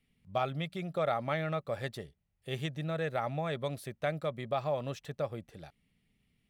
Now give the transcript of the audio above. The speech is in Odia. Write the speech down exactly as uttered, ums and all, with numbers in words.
ବାଲ୍ମୀକିଙ୍କ ରାମାୟଣ କହେ ଯେ ଏହି ଦିନରେ ରାମ ଏବଂ ସୀତାଙ୍କ ବିବାହ ଅନୁଷ୍ଠିତ ହୋଇଥିଲା ।